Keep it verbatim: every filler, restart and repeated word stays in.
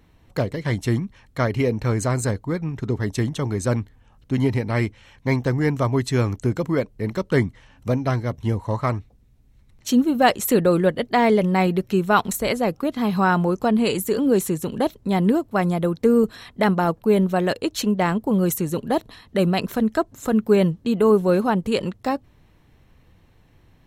cải cách hành chính, cải thiện thời gian giải quyết thủ tục hành chính cho người dân. Tuy nhiên hiện nay, ngành tài nguyên và môi trường từ cấp huyện đến cấp tỉnh vẫn đang gặp nhiều khó khăn. Chính vì vậy, sửa đổi luật đất đai lần này được kỳ vọng sẽ giải quyết hài hòa mối quan hệ giữa người sử dụng đất, nhà nước và nhà đầu tư, đảm bảo quyền và lợi ích chính đáng của người sử dụng đất, đẩy mạnh phân cấp, phân quyền, đi đôi với hoàn thiện các